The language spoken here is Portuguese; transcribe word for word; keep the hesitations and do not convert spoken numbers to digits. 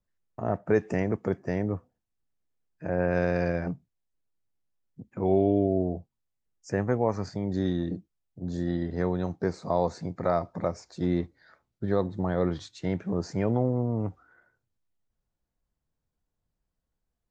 Ah, pretendo, pretendo. É, eu sempre gosto assim de, de reunir um pessoal assim para para assistir os jogos maiores de Champions assim. Eu não